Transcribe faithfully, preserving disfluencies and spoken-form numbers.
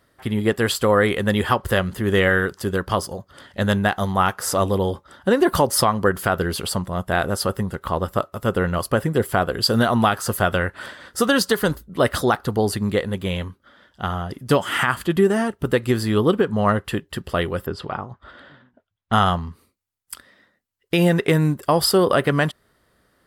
Can you get their story, and then you help them through their through their puzzle, and then that unlocks a little. I think they're called songbird feathers or something like that. That's what I think they're called. I thought I thought they were notes, but I think they're feathers, and it unlocks a feather. So there's different like collectibles you can get in the game. Uh, you don't have to do that, but that gives you a little bit more to to play with as well. Um, and and also like I mentioned,